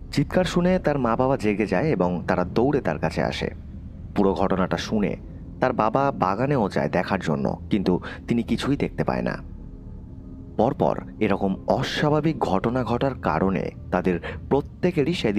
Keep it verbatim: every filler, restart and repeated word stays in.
চিৎকার শুনে তার মা বাবা জেগে যায় এবং তারা দৌড়ে তার কাছে আসে। পুরো ঘটনাটা শুনে তার বাবা বাগানেও যায় দেখার জন্য, কিন্তু তিনি কিছুই দেখতে পায় না। পরপর এরকম অস্বাভাবিক ঘটনা ঘটার কারণে তাদের প্রত্যেকেরই সেদিন